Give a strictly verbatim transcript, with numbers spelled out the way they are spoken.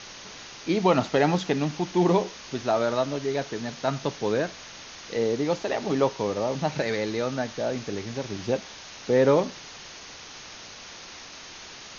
Y bueno, esperemos que en un futuro, pues la verdad no llegue a tener tanto poder. Eh, digo, estaría muy loco, ¿verdad? Una rebelión acá de inteligencia artificial. Pero